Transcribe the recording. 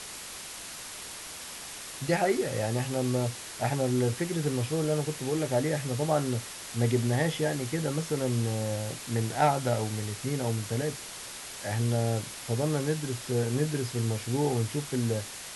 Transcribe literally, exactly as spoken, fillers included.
دي حقيقة، يعني إحنا ما إحنا ال فكرة المشروع اللي أنا كنت باقول لك عليه، إحنا طبعًا ما جبناهاش يعني كده مثلًا من قعدة أو من اتنين أو من تلاتة. إحنا فضلنا ندرس ندرس في المشروع ونشوف ال